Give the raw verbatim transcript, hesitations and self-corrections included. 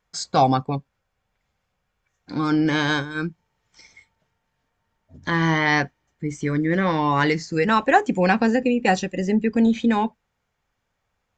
stomaco. Non, eh, eh, poi sì, ognuno ha le sue. No, però tipo una cosa che mi piace, per esempio con i finocchi.